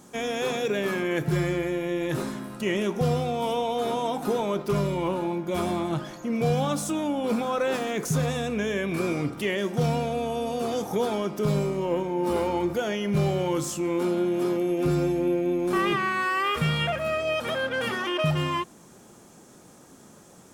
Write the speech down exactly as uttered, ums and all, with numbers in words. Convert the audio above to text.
κι εγώ κοτρόγκα μόσου μωρέ ξένε μου κι εγώ κοτρόγκα μόσου.